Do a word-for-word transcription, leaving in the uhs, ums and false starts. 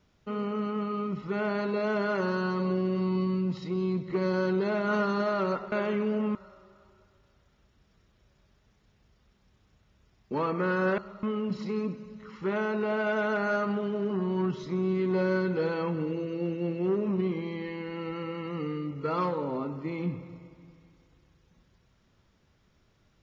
فلا ممسك لها وما يمسك فلا مرسل له من بعده